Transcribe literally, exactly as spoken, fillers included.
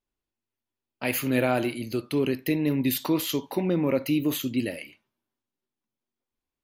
Ai funerali il dottore tenne un discorso commemorativo su di lei.